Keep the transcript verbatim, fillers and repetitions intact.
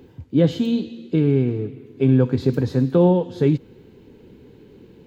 Y allí, eh, en lo que se presentó, se hizo